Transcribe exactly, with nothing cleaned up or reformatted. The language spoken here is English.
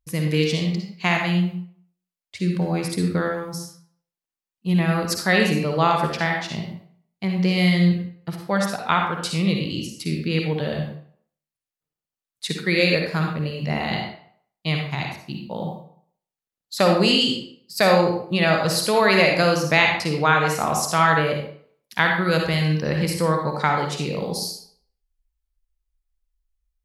envisioned having two boys, two girls. You know, it's crazy, the law of attraction. And then, of course, the opportunities to be able to, to create a company that impacts people. So we, so, you know, a story that goes back to why this all started. I grew up in the historical College Hills.